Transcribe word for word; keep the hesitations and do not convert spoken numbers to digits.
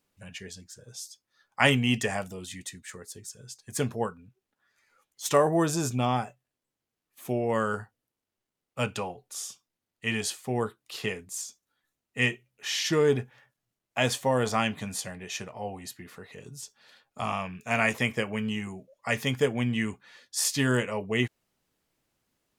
adventures exist. I need to have those YouTube shorts exist. It's important. Star Wars is not for adults. It is for kids. It should, as far as I'm concerned, it should always be for kids. Um, and I think that when you, I think that when you steer it away